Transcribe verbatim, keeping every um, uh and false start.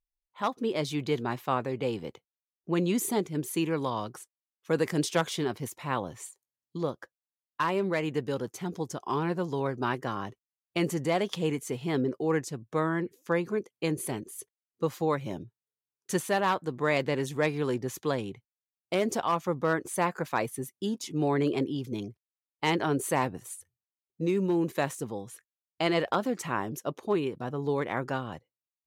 Help me as you did my father David, when you sent him cedar logs for the construction of his palace. Look, I am ready to build a temple to honor the Lord my God and to dedicate it to him in order to burn fragrant incense before him, to set out the bread that is regularly displayed, and to offer burnt sacrifices each morning and evening, and on Sabbaths, new moon festivals, and at other times appointed by the Lord our God.